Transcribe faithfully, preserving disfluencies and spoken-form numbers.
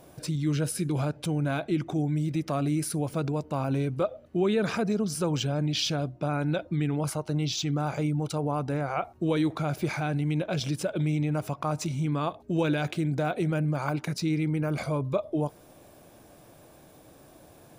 يجسدها الثنائي الكوميدي طاليس وفدوى الطالب، وينحدر الزوجان الشابان من وسط اجتماعي متواضع ويكافحان من أجل تأمين نفقاتهما، ولكن دائما مع الكثير من الحب و